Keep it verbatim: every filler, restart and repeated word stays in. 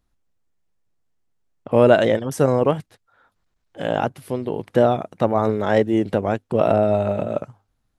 هو لا يعني مثلا انا رحت، آه، قعدت في فندق وبتاع، طبعا عادي انت معاك بقى